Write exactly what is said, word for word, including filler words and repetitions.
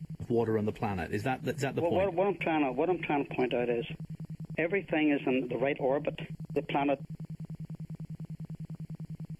water on the planet. Is that is that the well, point? What, what I'm trying to what I'm trying to point out is everything is in the right orbit. The planet